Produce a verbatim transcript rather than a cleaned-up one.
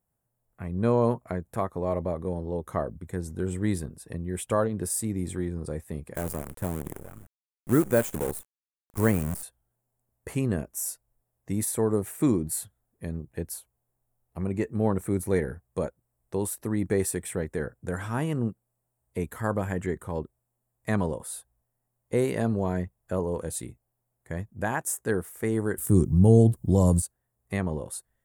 I know I talk a lot about going low carb because there's reasons, and you're starting to see these reasons, I think, as I'm telling you them. Root vegetables, grains, peanuts, these sort of foods, and it's, I'm going to get more into foods later, but those three basics right there, they're high in a carbohydrate called amylose, A M Y L O S E, okay? That's their favorite food. Mold loves amylose.